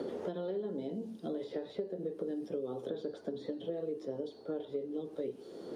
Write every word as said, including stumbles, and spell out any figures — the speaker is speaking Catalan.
Paral·lelament, a la xarxa també podem trobar altres extensions realitzades per gent del país.